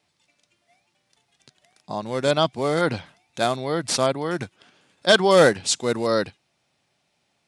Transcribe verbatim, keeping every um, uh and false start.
Onward and upward. Downward, sideward. Edward, Squidward.